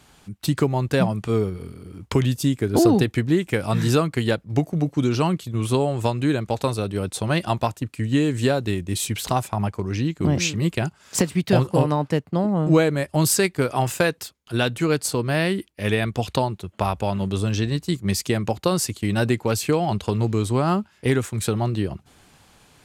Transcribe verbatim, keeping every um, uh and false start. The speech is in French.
petit commentaire un peu politique de santé Ouh. publique en disant qu'il y a beaucoup, beaucoup de gens qui nous ont vendu l'importance de la durée de sommeil, en particulier via des, des substrats pharmacologiques ouais. ou chimiques. Hein. sept huit heures qu'on a en tête, non ? Oui, mais on sait qu'en en fait, la durée de sommeil, elle est importante par rapport à nos besoins génétiques. Mais ce qui est important, c'est qu'il y ait une adéquation entre nos besoins et le fonctionnement diurne.